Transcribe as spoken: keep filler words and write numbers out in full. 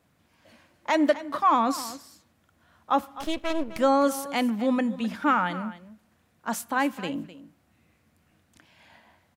And the costs of keeping girls and women behind are stifling.